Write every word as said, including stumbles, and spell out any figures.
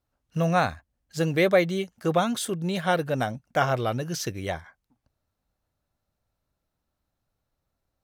नङा, जों बेबायदि गोबां सुतनि हार गोनां दाहार लानो गोसो गैया।